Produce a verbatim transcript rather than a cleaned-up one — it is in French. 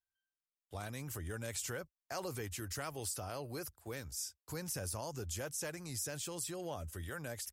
Planning for your next trip? Elevate your travel style with Quince. Quince has all the jet-setting essentials you'll want for your next